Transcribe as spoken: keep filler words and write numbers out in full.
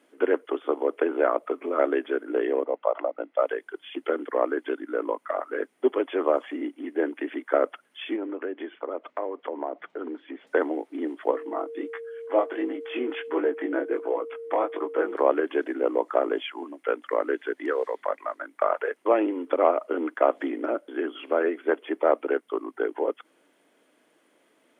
dreptul să voteze atât la alegerile europarlamentare cât și pentru alegerile locale, după ce va fi identificat și înregistrat automat în sistemul informatic, va primi cinci buletine de vot, patru pentru alegerile locale și unul pentru alegerile europarlamentare, va intra în cabină, își va exercita dreptul de vot